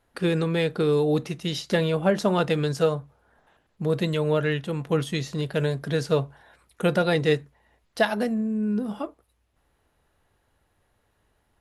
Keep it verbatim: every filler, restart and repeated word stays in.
그놈의 그 오티티 시장이 활성화되면서 모든 영화를 좀 볼 수 있으니까는 그래서 그러다가 이제 작은